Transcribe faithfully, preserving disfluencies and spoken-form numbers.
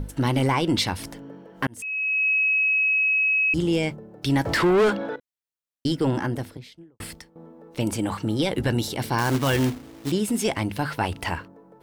meine Leidenschaft. An Familie, die Natur, Bewegung an der frischen Luft. Wenn Sie noch mehr über mich erfahren wollen, lesen Sie einfach weiter.